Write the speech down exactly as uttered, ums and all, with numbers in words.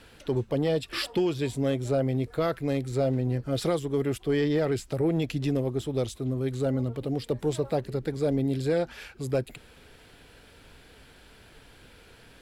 чтобы понять, что здесь на экзамене, как на экзамене. Сразу говорю, что я ярый сторонник единого государственного экзамена, потому что просто так этот экзамен нельзя сдать.